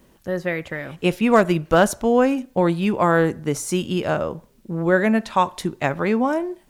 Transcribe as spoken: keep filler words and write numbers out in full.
That is very true. If you are the busboy or you are the C E O, we're going to talk to everyone